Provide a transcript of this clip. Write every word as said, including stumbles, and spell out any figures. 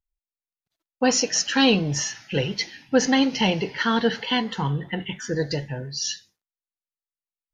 Wessex Trains' fleet was maintained at Cardiff Canton and Exeter depots.